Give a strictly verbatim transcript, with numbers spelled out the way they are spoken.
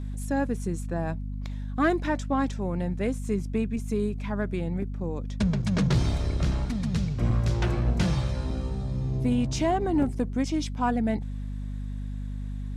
services there. I'm Pat Whitehorn and this is B B C Caribbean Report. The chairman of the British Parliament